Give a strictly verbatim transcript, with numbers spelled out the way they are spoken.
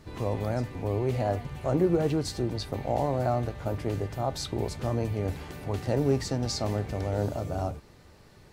program where we have undergraduate students from all around the country, the top schools, coming here for ten weeks in the summer to learn about